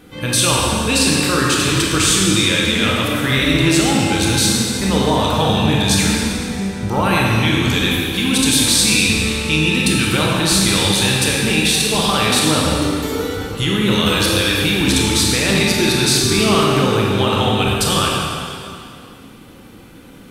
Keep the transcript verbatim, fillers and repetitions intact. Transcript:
And so, this encouraged him to pursue the idea of creating his own business in the log home industry. Brian knew that if he was to succeed, he needed to develop his skills and techniques to the highest level. He realized that if he was to expand his business beyond building one home at a time,